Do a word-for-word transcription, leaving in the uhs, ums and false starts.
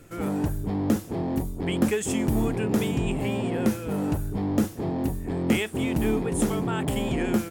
Because you wouldn't be here if you knew it's from IKEA.